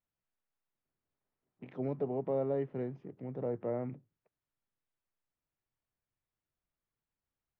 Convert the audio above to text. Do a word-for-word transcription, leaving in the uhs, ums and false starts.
¿Y cómo te puedo pagar la diferencia? ¿Cómo te la voy pagando?